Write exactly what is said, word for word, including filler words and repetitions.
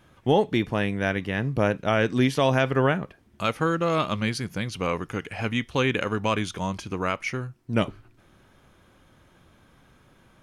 Won't be playing that again, but uh, at least I'll have it around. I've heard uh, amazing things about Overcooked. Have you played Everybody's Gone to the Rapture? No.